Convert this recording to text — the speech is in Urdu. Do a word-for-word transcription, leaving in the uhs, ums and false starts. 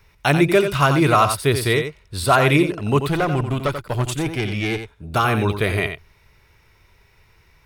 انیکل تھالی راستے سے زائرین متھیلاموڈو تک پہنچنے کے لیے دائیں مڑتے ہیں۔